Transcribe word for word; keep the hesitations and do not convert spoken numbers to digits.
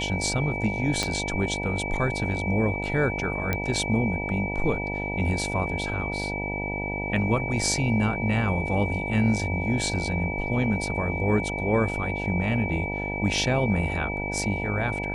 action some of the uses to which those parts of his moral character are at this moment being put in his Father's house. And what we see not now of all the ends and uses and employments of our Lord's glorified humanity, we shall mayhap see hereafter.